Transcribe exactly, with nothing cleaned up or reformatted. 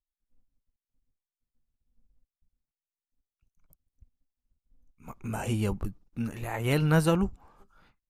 ما ما هي ب... العيال نزلوا.